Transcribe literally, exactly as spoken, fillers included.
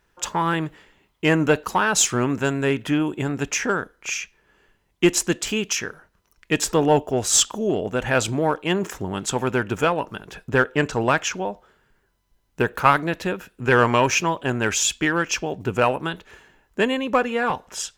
time in the classroom than they do in the church. It's the teacher, it's the local school that has more influence over their development, their intellectual, their cognitive, their emotional, and their spiritual development than anybody else.